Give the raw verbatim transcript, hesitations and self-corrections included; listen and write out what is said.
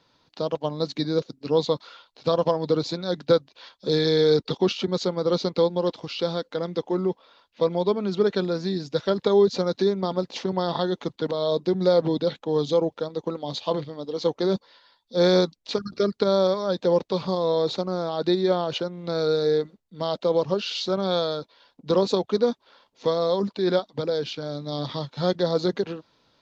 تتعرف على ناس جديدة في الدراسة، تتعرف على مدرسين أجدد، إيه، تخش مثلا مدرسة أنت أول مرة تخشها، الكلام ده كله. فالموضوع بالنسبة لي كان لذيذ. دخلت أول سنتين ما عملتش فيهم أي حاجة، كنت بقضيهم لعب وضحك وهزار والكلام ده كله مع أصحابي في المدرسة وكده. آه، السنة التالتة اعتبرتها سنة عادية، عشان آه، ما اعتبرهاش سنة دراسة وكده. فقلت لا بلاش، أنا ه- هاجي هذاكر